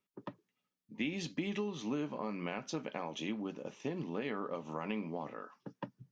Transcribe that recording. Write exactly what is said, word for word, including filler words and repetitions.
These beetles live on mats of algae with a thin layer of running water.